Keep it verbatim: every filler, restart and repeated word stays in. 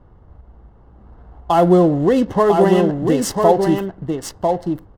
I will reprogram, I will reprogram this faulty, this faulty